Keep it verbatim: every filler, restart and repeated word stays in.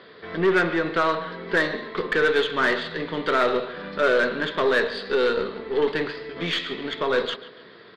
A nível ambiental, tem cada vez mais encontrado uh, nas paletes, uh, ou tem visto nas paletes,